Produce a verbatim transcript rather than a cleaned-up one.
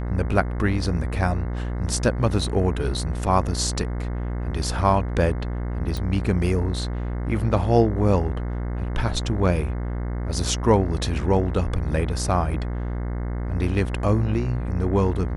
and the blackberries and the can, and stepmother's orders and father's stick, and his hard bed and his meagre meals, even the whole world had passed away as a scroll that is rolled up and laid aside, and he lived only in the world of